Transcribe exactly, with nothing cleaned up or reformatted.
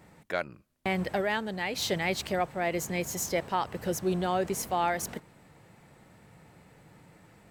กัน And around the nation, aged care operators need to step up because we know this virus